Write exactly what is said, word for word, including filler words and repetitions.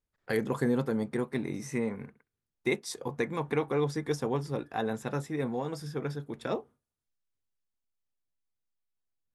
Hay otro género también creo que le dicen tech o techno, creo que algo así que se ha vuelto a a lanzar así de moda, no sé si habrás escuchado.